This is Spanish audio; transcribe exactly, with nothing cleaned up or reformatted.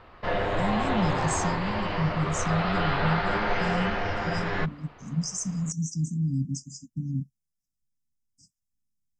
Una narración y la comprensión de la novela en Claro Cometa. No sé si ya has visto esa narración.